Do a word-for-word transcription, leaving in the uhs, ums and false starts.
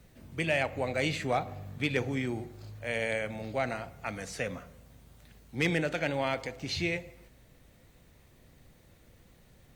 bila ya kuangaishwa vile huyu e, muungwana amesema. Mimi nataka niwahakikishie